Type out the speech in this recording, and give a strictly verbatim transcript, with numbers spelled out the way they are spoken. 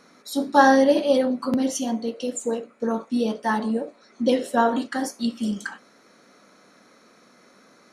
Su padre era un comerciante que fue propietario de fábricas y fincas.